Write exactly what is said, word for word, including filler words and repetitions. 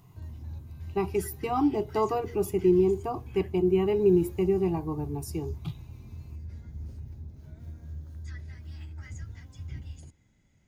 La gestión de todo el procedimiento dependía del Ministerio de la Gobernación.